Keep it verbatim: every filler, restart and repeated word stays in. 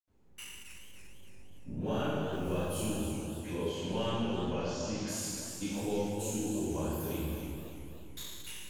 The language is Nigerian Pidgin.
one over two plus one over six equal two over three.